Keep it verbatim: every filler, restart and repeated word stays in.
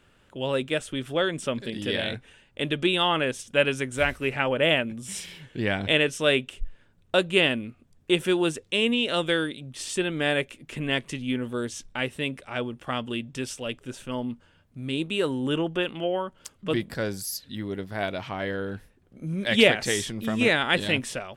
Well, I guess we've learned something today. Yeah. And to be honest, that is exactly how it ends. Yeah. And it's like, again, if it was any other cinematic connected universe, I think I would probably dislike this film maybe a little bit more. But because you would have had a higher expectation yes, from it? Yeah, I yeah. think so.